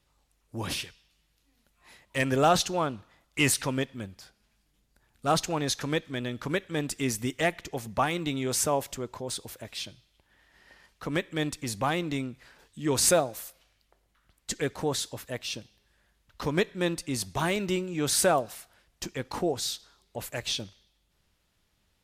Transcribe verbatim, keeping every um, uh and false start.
worship. And the last one is commitment. Last one is commitment, and commitment is the act of binding yourself to a course of action. Commitment is binding yourself to a course of action. Commitment is binding yourself to a course of action.